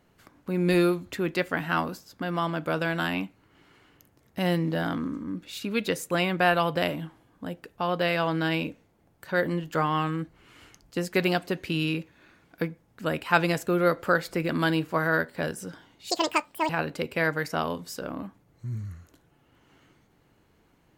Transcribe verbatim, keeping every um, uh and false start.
we moved to a different house, my mom, my brother, and I. And um, she would just lay in bed all day, like all day, all night, curtains drawn, just getting up to pee, or like having us go to her purse to get money for her because she couldn't cook, so we had to take care of herself. So, hmm.